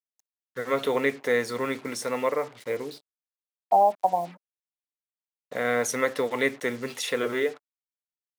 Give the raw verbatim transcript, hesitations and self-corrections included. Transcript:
سمعت أغنية زوروني كل سنة مرة لفيروز؟ آه طبعًا. آآ سمعت أغنية البنت الشلبية؟